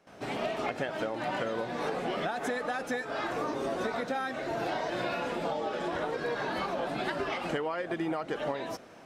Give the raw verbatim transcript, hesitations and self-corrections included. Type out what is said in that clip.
I can't film. Terrible. That's it. That's it. Take your time. Okay, why did he not get points?